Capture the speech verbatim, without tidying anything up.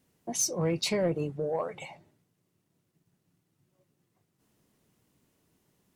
or a charity ward.